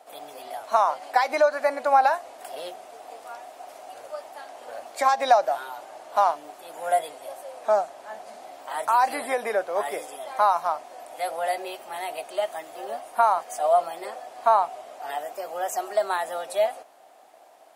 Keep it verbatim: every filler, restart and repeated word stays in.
हा, काय दिलं होतं त्यांनी तुम्हाला? चहा दिला होता. हा, गोळ्या दिल्या. हा, आरजी जेल दिलं होतं. ओके. हा हा, त्या गोळ्या मी एक महिना घेतल्या कंटिन्यू. हा, सव्वा महिना. हा, आता त्या गोळ्या संपल्या माझ्याजवळच्या.